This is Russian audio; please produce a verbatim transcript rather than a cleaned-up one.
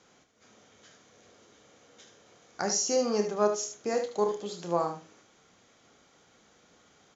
осенняя двадцать пять корпус два